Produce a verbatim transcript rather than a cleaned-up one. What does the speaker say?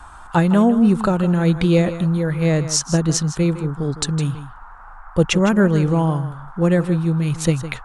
I know you've got an idea in your heads that isn't favorable to me, but you're utterly wrong, whatever you may think.